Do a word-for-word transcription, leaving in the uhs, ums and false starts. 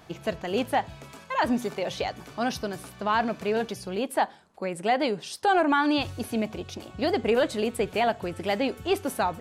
ih crta lica, razmislite još jedno. Ono što nas stvarno privlači su lica koje izgledaju što normalnije i simetričnije. Ljude privlače lica i tela koje izgledaju isto saobraćajno.